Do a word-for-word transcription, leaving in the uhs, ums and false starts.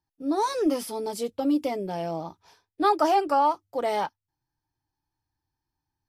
なんでそんなじっと見てんだよ。なんか変かこれ。